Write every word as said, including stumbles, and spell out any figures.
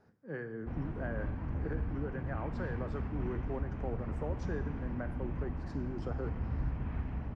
øh, ud, af, øh, ud af den her aftale, og så kunne korneksporterne fortsætte, men man fra ukrainsk side jo så havde